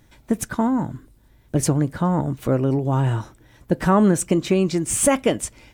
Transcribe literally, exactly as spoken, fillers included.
that's calm. But it's only calm for a little while. The calmness can change in seconds